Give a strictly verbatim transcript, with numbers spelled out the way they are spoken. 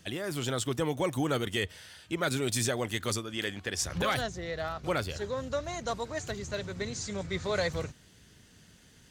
Adesso ce ne ascoltiamo qualcuna perché immagino che ci sia qualche cosa da dire di interessante. Buonasera. Vai. Buonasera. Secondo me dopo questa ci starebbe benissimo Before I Forget.